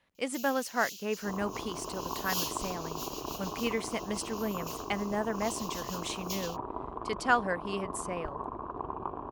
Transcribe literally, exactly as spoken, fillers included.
Isabella's heart gave her no peace till the time of sailing, when Peter sent Mister Williams and another messenger whom she knew to tell her he had sailed.